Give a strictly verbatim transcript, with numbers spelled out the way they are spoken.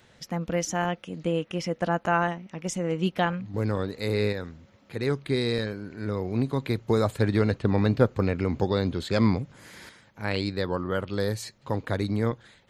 esta empresa, de qué se trata, a qué se dedican. Bueno, eh, creo que lo único que puedo hacer yo en este momento es ponerle un poco de entusiasmo y devolverles con cariño